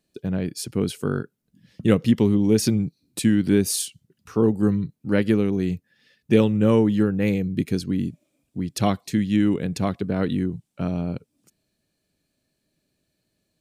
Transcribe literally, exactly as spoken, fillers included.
And I suppose for, you know, people who listen to this program regularly, they'll know your name because we we talked to you and talked about you uh,